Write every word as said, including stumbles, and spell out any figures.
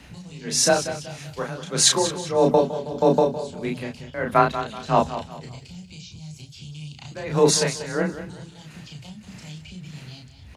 yourself. We're held to a scoreless draw so we can get our advantage at the top. Very wholesale there.